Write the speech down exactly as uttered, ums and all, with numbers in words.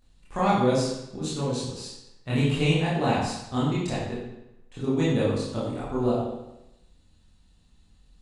Progress was noiseless, and he came at last, undetected, to the windows of the upper level.